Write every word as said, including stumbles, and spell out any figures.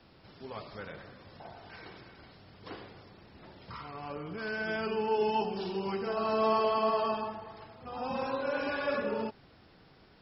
kulak vererek. Halleluja.